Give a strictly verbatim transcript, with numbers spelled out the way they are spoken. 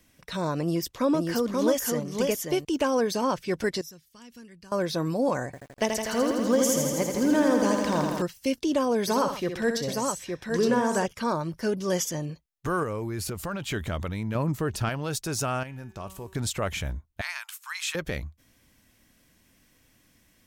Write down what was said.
Com and use promo and code, use promo LISTEN code LISTEN to get fifty dollars off your purchase of five hundred dollars or more. That's, That's code LISTEN at Blue Nile dot com for fifty dollars off your purchase. Off your purchase. Blue Nile dot com, code LISTEN. Burrow is a furniture company known for timeless design and thoughtful construction and free shipping.